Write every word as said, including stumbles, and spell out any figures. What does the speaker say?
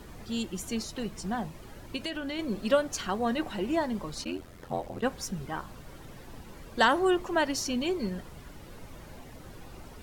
있을 수도 있지만 이때로는 이런 자원을 관리하는 것이 더 어렵습니다. 라훌 쿠마르 씨는